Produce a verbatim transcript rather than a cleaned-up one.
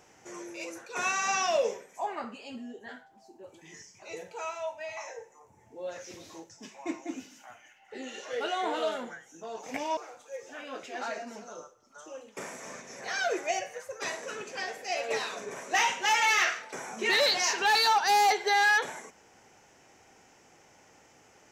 It's cold. Oh, I'm getting good now. I'm suited up now. It's cold, man. What? It was cool. Hold on, hold on. Oh, come on. Hang on, Chaz. Right, come on. twenty. Y'all be ready for somebody to come and try to save y'all. Lay, lay down. Get Bitch, down. Lay your ass down.